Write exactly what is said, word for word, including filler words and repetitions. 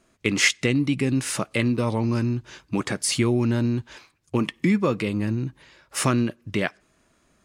in ständigen Veränderungen, Mutationen und Übergängen von der